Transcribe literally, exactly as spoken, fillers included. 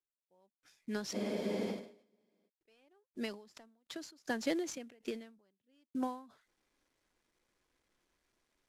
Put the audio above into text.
pop, no sé, pero me gusta mucho sus canciones, siempre tienen buen ritmo.